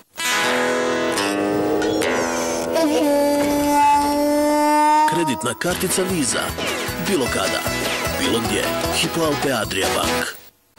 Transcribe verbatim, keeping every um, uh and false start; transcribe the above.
Kreditna kartica Visa. Bilo kada, bilo gdje. Hypo Alpe Adria Bank.